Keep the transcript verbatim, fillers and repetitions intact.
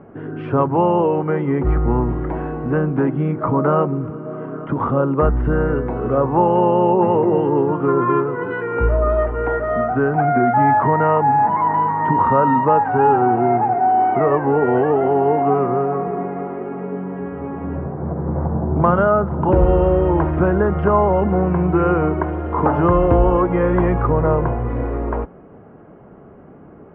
شبام یک بار زندگی کنم تو خلوت رواقه، زندگی کنم تو خلوت رواقه. من از قافل جا مونده کجا گریه کنم،